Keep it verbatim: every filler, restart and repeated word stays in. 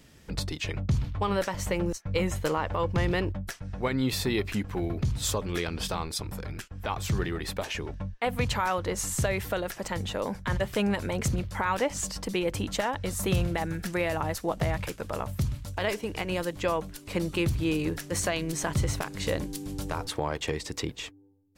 to teaching. One of the best things is the light bulb moment. When you see a pupil suddenly understand something, that's really, really special. Every child is so full of potential, and the thing that makes me proudest to be a teacher is seeing them realise what they are capable of. I don't think any other job can give you the same satisfaction. That's why I chose to teach.